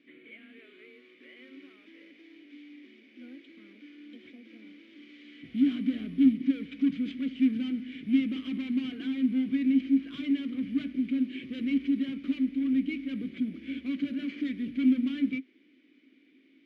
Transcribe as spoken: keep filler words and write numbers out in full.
Ja, det blir spännande. Ja, der Beat ist gut für Sprechchören. Nehme aber mal ein, wo wenigstens einer drauf rappen kann. Der nächste, der kommt ohne Gegnerbezug. Außer das zählt, ich bin mit meinem Gegner.